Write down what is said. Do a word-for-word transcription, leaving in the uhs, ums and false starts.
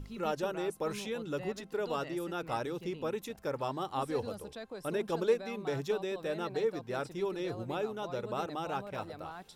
રાજાને પર્શિયન લઘુચિત્રવાદીઓના કાર્યોથી પરિચિત કરવામાં આવ્યો હતો અને કમલેદ્દીન બેહઝદે તેના બે વિદ્યાર્થીઓને હુમાયુના દરબારમાં રાખ્યા હતા.